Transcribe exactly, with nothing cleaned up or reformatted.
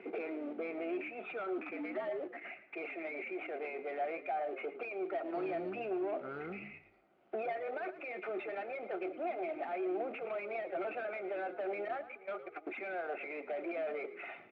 El, el edificio en general, que es un edificio de, de la década del setenta, muy antiguo, y además que el funcionamiento que tienen, hay mucho movimiento, no solamente en la terminal, sino que funciona la Secretaría de,